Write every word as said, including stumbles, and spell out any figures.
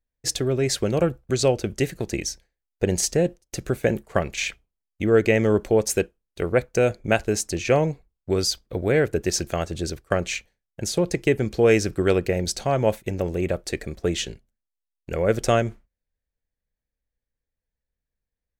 to release were not a result of difficulties, but instead to prevent crunch. Eurogamer reports that director Mathis de Jong was aware of the disadvantages of crunch and sought to give employees of Guerrilla Games time off in the lead up to completion. No overtime,